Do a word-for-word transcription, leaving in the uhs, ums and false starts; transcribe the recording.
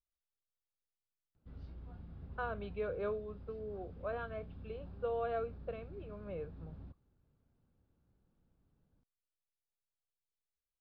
Ah, amiga, eu, eu uso ou é a Netflix ou é o Streamio mesmo.